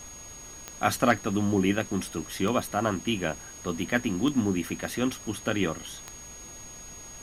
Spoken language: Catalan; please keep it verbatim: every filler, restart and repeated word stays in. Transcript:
Es tracta d'un molí de construcció bastant antiga, tot i que ha tingut modificacions posteriors.